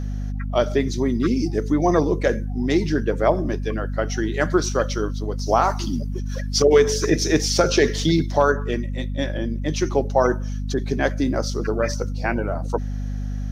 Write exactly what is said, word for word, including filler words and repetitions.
uh, things we need. If we want to look at major development in our country, infrastructure is what's lacking. So it's it's it's such a key part and an integral part to connecting us with the rest of Canada. From